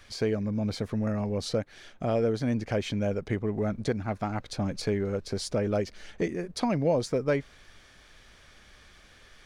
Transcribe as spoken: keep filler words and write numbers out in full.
see on the monitor from where I was. So uh, there was an indication there that people weren't didn't have that appetite to uh, to stay late. It, time was that they